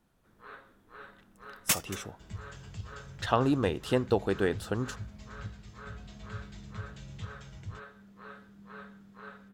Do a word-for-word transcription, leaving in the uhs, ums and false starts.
小 T 说，厂里每天都会对存储